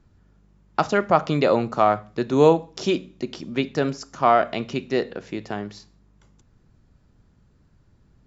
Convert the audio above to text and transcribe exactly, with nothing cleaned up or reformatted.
After parking their own car, the duo keyed the victim's car and kicked it a few times.